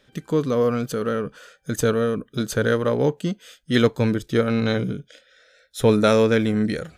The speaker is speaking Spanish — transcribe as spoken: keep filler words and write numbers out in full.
lavaron el cerebro, el cerebro, el cerebro a Bucky y lo convirtieron en el soldado del invierno.